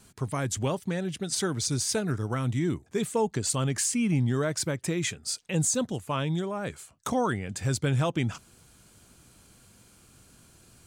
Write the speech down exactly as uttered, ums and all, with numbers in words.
provides wealth management services centered around you. They focus on exceeding your expectations and simplifying your life. Corient has been helping